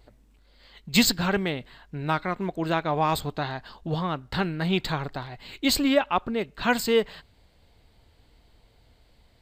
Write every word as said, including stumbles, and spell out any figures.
जिस घर में नकारात्मक ऊर्जा का वास होता है वहाँ धन नहीं ठहरता है। इसलिए अपने घर से